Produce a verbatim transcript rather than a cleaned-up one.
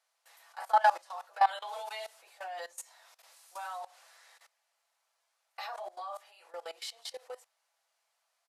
I thought I would talk about it a little bit because, well, I have a love-hate relationship with it.